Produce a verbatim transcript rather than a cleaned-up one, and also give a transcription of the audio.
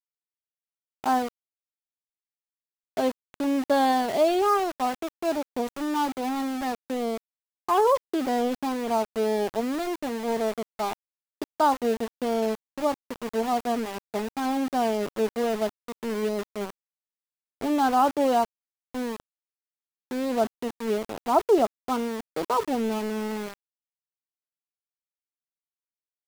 아이고, 아이고, 근데 에이아이가 실제로 거짓말도 한데 그 할로시네이션이라고 없는 정보를 그러니까 있다고 그렇게 부각시키고 하잖아요. 어떤 사용자의 요구에 맞추기 위해서. 근데 나도 약간 그 맞추기 위해서 나도 약간 쓰다 보면은